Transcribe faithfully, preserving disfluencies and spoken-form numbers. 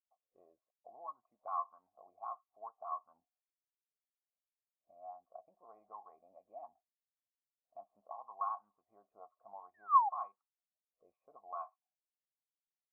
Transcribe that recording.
is a little under two thousand, but we have four thousand. And I think we're ready to go raiding again. And since all the Latins appear to have come over here to fight, they should have left